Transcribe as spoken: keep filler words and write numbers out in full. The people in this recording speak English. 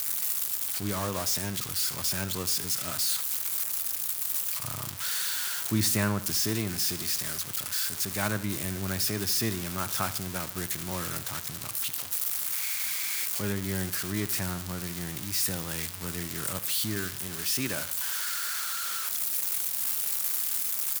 We are Los Angeles. Los Angeles is us. Um, we stand with the city, and the city stands with us. It's got to be, and when I say the city, I'm not talking about brick and mortar, I'm talking about people. Whether you're in Koreatown, whether you're in East L A, whether you're up here in Reseda,